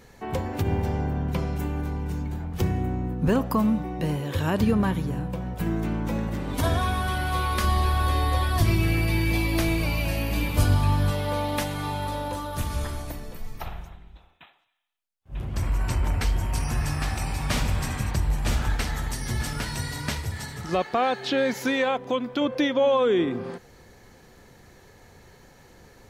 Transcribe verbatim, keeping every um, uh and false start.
Welkom bij Radio Maria. La pace sia con tutti voi.